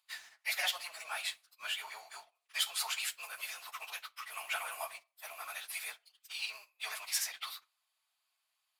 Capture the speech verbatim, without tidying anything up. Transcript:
Este gajo não tinha um bocadinho mais, mas eu, eu, eu desde que começou o esquife, a minha vida mudou por completo, porque eu não, já não era um hobby, era uma maneira de viver, e eu levo muito isso a sério tudo.